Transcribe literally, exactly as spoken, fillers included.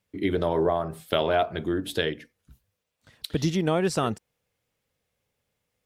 even though Iran fell out in the group stage. But did you notice, Ant,